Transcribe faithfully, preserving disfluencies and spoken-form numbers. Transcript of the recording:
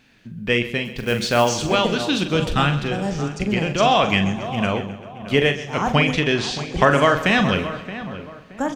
they think to themselves, well, this is a good time to, to get a dog and, you know, get it acquainted as part of our family.